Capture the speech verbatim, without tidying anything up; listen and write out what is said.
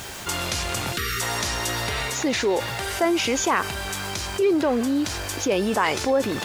次数三十下。运动一，简易版波比。